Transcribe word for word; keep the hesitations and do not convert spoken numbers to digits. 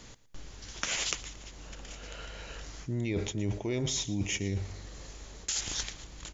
нет ни в коем случае